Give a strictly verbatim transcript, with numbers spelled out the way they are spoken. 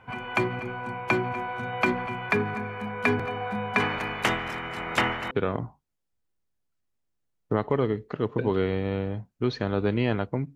Pero me acuerdo que creo que fue porque Lucian lo tenía en la compu.